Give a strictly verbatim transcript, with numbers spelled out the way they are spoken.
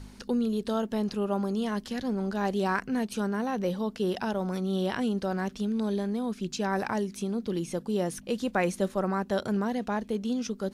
Umilitor pentru România chiar în Ungaria, Naționala de Hockey a României a intonat imnul neoficial al ținutului secuiesc. Echipa este formată în mare parte din jucători